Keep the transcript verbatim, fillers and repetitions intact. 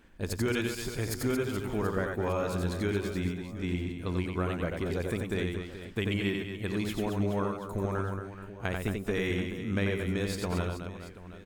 as good as as good as the quarterback was, and as good as the, the elite running back is, I think they they needed at least one more corner. I think they may have missed on a